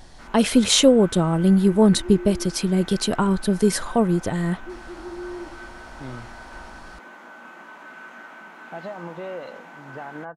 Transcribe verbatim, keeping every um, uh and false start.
I feel sure, darling, you won't be better till I get you out of this horrid air. अच्छा, मुझे जानना